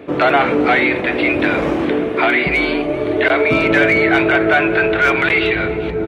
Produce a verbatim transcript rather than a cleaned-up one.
Tanah air tercinta, hari ini kami dari Angkatan Tentera Malaysia